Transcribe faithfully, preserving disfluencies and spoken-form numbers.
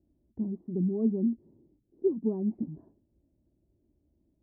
该死的魔人又不安生了。